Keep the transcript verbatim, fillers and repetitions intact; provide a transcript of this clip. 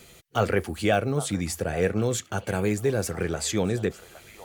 Al refugiarnos y distraernos a través de las relaciones de